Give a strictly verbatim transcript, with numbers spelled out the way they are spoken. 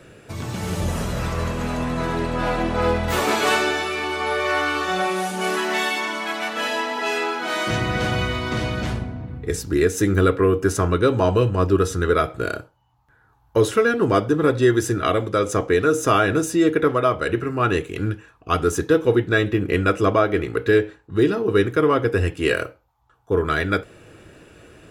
S B S Sinhala ප්‍රවෘත්ති සමග මම මధుරසන විරත්න. ඔස්ට්‍රේලියානු මධ්‍යම රජය විසින් අරමුදල් සපයන සායන සියයකට වඩා වැඩි ප්‍රමාණයකින් අද සිට කොවිඩ් නයින්ටීන් එන්නත් ලබා ගැනීමට වේලාව වෙන් කරවාගත හැකිය. කොරෝනා එන්නත්